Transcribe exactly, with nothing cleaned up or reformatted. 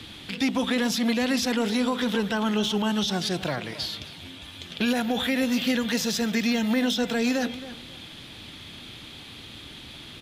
tipo que eran similares a los riesgos que enfrentaban los humanos ancestrales. Las mujeres dijeron que se sentirían menos atraídas